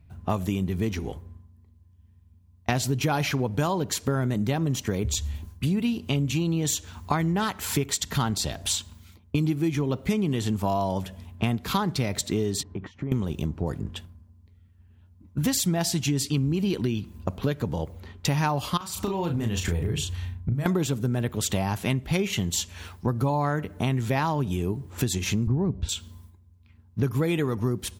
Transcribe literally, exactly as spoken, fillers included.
of the individual. As the Joshua Bell experiment demonstrates, beauty and genius are not fixed concepts. Individual opinion is involved, and context is extremely important. This message is immediately applicable to how hospital administrators, members of the medical staff, and patients regard and value physician groups. The greater a group's